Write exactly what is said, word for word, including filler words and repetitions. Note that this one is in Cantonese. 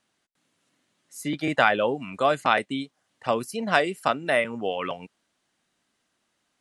司機大佬唔該快啲，頭先喺粉嶺禾龍